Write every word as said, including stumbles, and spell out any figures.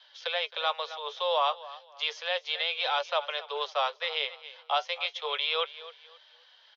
उसलै इक्कला महसूस होआ जिसलै जिनेंगी अस अपने दोस्त आखदे हे असेंगी छोड़ियै ओह्